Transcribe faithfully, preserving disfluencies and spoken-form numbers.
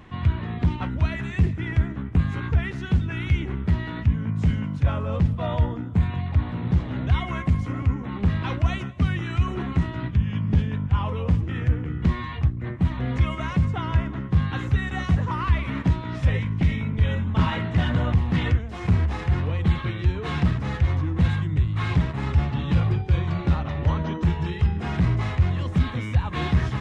I've waited here so patiently for you to telephone. Now it's true, I wait for you to lead me out of here. Till that time, I sit and hide, shaking in my den of fear. Waiting for you to rescue me, be everything that I want you to be. You'll see the savage